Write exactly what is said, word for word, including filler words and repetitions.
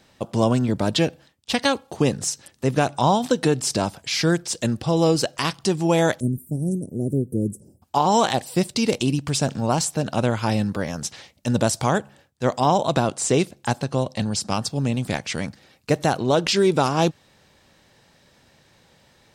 Blowing your budget? Check out Quince. They've got all the good stuff, shirts and polos, activewear, and fine leather goods, all at fifty to eighty percent less than other high-end brands. And the best part? They're all about safe, ethical, and responsible manufacturing. Get that luxury vibe